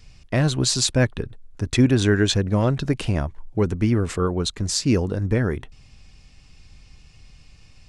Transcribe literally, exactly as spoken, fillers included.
As was suspected, the two deserters had gone to the camp where the beaver fur was concealed and buried.